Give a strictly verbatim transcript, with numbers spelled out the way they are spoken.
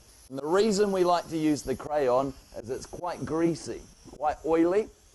And the reason we like to use the crayon is it's quite greasy, quite oily.